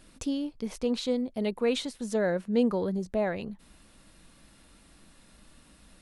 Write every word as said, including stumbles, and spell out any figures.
Tea, distinction, and a gracious reserve mingle in his bearing.